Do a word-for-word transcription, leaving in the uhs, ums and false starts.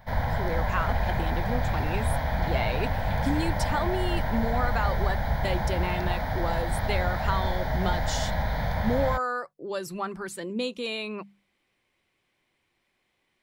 career path at the end of your twenties. Yay. Can you tell me more about what the dynamic was there? How much more was one person making?